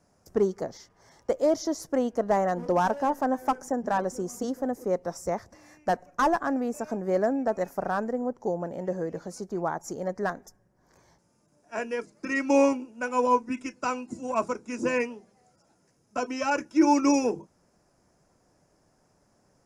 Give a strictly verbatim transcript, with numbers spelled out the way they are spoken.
sprekers. De eerste spreker, Dairan Dwarka van de vakcentrale C zevenenveertig, zegt dat alle aanwezigen willen dat er verandering moet komen in de huidige situatie in het land. En if trimong nangawaw bikitang fu a verkiezing, dami arkiunu